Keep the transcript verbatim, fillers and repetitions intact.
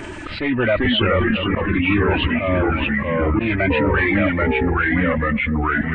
favorite episodes over the years of Reinvention Radio.